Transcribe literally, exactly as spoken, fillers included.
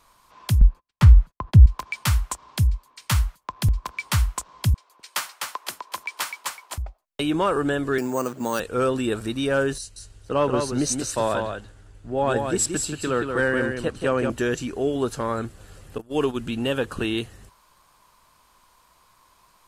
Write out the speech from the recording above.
You might remember in one of my earlier videos that I was, that I was mystified, mystified why, why this, this particular, particular aquarium, aquarium kept, kept going up. dirty all the time. The water would be never clear.